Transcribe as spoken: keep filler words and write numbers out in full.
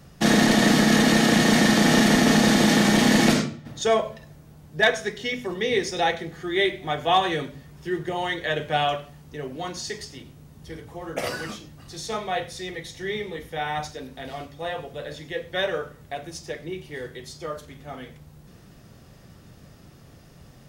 So that's the key for me, is that I can create my volume through going at about, you know, one sixty to the quarter note, which to some might seem extremely fast and, and unplayable, but as you get better at this technique here, it starts becoming